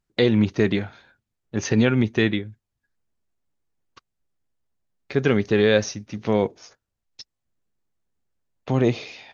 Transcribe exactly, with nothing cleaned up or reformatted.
El misterio. El señor misterio. ¿Qué otro misterio era así, tipo, por ej-